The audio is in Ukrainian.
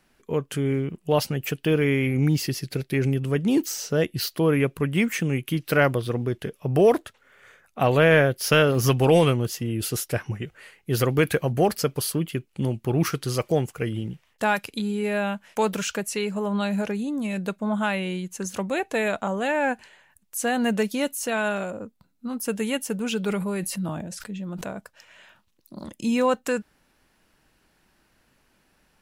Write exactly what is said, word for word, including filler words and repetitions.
От, власне, чотири місяці, три тижні, два дні – це історія про дівчину, якій треба зробити аборт, але це заборонено цією системою. І зробити аборт – це, по суті, ну, порушити закон в країні. Так, і подружка цієї головної героїні допомагає їй це зробити, але це не дається, ну, це дається дуже дорогою ціною, скажімо так. І от